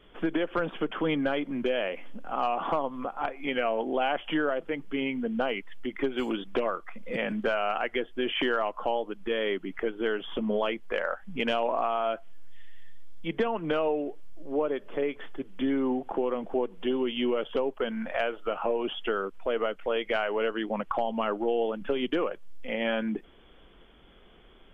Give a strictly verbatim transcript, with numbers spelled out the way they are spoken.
the difference between night and day. Uh, um, I, you know, last year I think being the night because it was dark, and uh, I guess this year I'll call the day because there's some light there. You know, uh, you don't know what it takes to do, quote unquote, do a U S Open as the host or play-by-play guy, whatever you want to call my role, until you do it. And